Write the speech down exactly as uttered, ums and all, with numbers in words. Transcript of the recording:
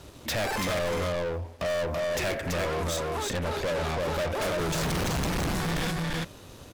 techno of technos in a play I've ever seen.